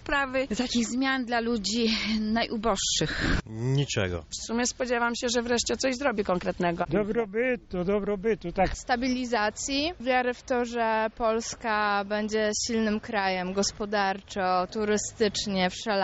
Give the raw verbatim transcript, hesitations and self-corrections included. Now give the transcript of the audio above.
sprawy takich zmian dla ludzi najuboższych? Niczego. W sumie spodziewam się, że wreszcie coś zrobi konkretnego. Dobrobytu, dobrobytu, tak. Stabilizacji, wiary w to, że Polska będzie silnym krajem gospodarczo, turystycznie, wszelakie.